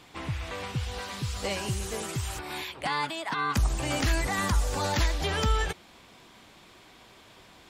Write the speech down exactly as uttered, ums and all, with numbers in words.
Baby, got it all figured out. Wanna do